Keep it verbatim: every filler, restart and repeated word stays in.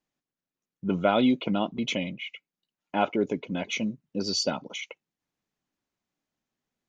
The value cannot be changed after the connection is established.